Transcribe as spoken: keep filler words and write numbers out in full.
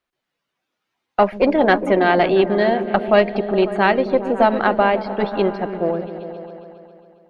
Auf internationaler Ebene erfolgt die polizeiliche Zusammenarbeit durch Interpol.